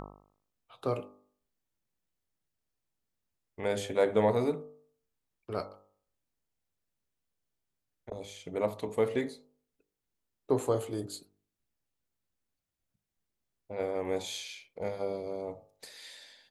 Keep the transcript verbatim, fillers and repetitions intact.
اخترت. ماشي، اللاعب ده معتزل؟ لا. ماشي، بيلعب في توب فايف ليجز؟ توب فايف ليجز. آه ماشي. آه